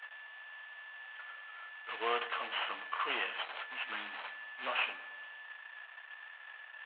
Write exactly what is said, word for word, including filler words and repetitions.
The word comes from Krios, which means Russian.